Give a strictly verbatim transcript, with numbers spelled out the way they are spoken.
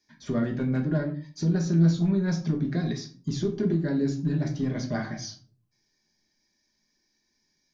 Su hábitat natural son las selvas húmedas tropicales y subtropicales de las tierras bajas.